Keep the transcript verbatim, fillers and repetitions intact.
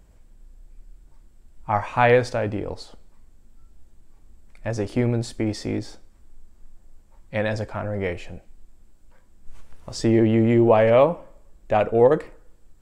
our highest ideals as a human species and as a congregation. I'll see you at U U Y O dot org.